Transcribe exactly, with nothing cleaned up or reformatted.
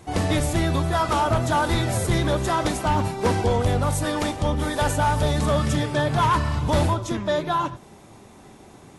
Esqueci do camarote ali de cima, eu te avistar. Vou correndo ao seu encontro e dessa vez vou te pegar. Vou, vou te pegar.